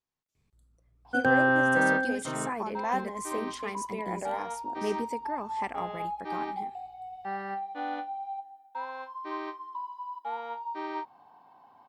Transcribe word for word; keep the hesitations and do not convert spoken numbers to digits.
He wrote his dissertation he was excited, on madness and at the same time uneasy. Maybe the girl had already forgotten him.